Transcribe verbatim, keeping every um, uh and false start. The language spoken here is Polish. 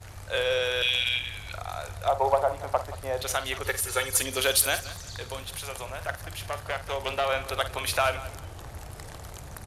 albo uważaliśmy faktycznie czasami jego teksty za nieco niedorzeczne bądź przesadzone. Tak w tym przypadku, jak to oglądałem, to tak pomyślałem,